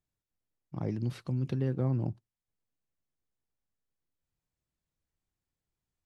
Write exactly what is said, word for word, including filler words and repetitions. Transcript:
Aí ele não fica muito legal, não.